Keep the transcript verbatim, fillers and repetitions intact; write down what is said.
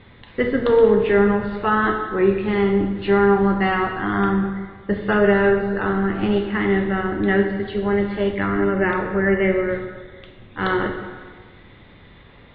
This is a little journal spot where you can journal about um, the photos, uh, any kind of uh, notes that you want to take on them about where they were uh,